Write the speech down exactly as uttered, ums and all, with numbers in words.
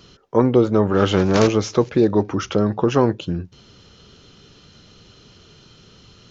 "On doznał wrażenia, że stopy jego puszczają korzonki."